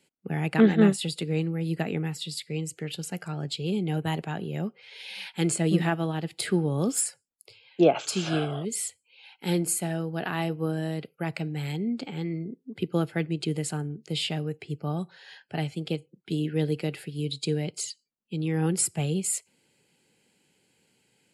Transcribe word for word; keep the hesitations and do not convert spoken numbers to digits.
where I got mm-hmm. my master's degree and where you got your master's degree in spiritual psychology. I know that about you. And so you mm-hmm. have a lot of tools yes. to use. And so what I would recommend, and people have heard me do this on the show with people, but I think it'd be really good for you to do it in your own space,